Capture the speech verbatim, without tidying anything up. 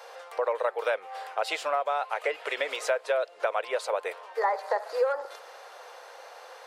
Però el recordem, així sonava aquell primer missatge de Maria Sabater. La estació